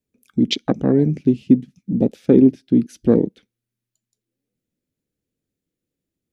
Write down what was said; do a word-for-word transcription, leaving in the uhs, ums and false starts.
which apparently hit but failed to explode.